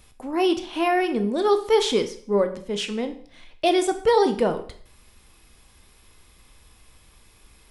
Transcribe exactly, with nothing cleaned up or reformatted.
"Great herring and little fishes!" roared the fisherman. "It is a billy goat!"